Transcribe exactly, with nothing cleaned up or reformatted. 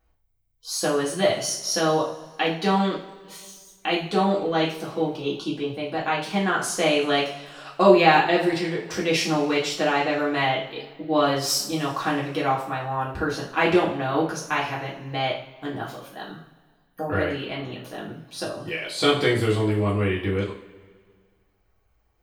so is this. So I don't, I don't like the whole gatekeeping thing, but I cannot say like, oh yeah, every tra- traditional witch that I've ever met was, you know, kind of a get off my lawn person. I don't know, because I haven't met enough of them. Or right. really any of them. So yeah, some things there's only one way to do it.